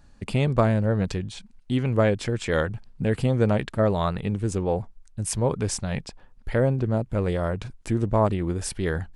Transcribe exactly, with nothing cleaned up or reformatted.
They came by an hermitage, even by a churchyard. There came the knight Garlon, invisible, and smote this knight, Perrin de Montbeliard, through the body with a spear.